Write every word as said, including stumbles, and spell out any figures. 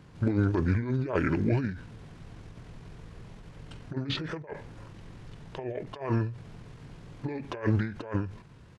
มึงแต่นี่เรื่องใหญ่นะเว้ยมันไม่ใช่แค่แบบทะเลาะกันเลิกกันดีกัน